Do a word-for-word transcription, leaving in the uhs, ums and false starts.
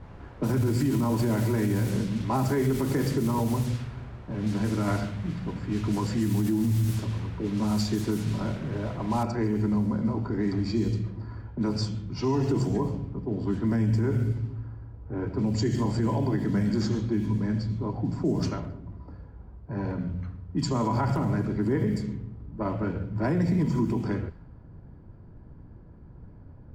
We hebben vier komma vijf jaar geleden een maatregelenpakket genomen. En we hebben daar vier komma vier miljoen, ik kan er een pond naast zitten, maar, uh, aan maatregelen genomen en ook gerealiseerd. En dat zorgt ervoor dat onze gemeente uh, ten opzichte van veel andere gemeentes op dit moment wel goed voor staat. Uh, iets waar we hard aan hebben gewerkt, waar we weinig invloed op hebben.